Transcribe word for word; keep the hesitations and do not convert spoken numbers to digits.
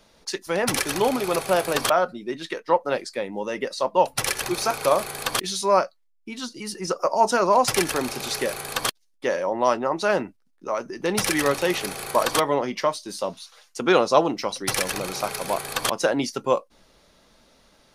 for him, because normally when a player plays badly, they just get dropped the next game or they get subbed off. With Saka, it's just like he just he's, he's Arteta's asking for him to just get get it online. You know what I'm saying? Like, there needs to be rotation, but it's whether or not he trusts his subs. To be honest, I wouldn't trust Reece Nelson over Saka, but Arteta needs to put